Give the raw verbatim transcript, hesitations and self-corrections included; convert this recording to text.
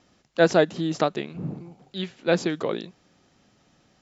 S I T starting if let's say you got it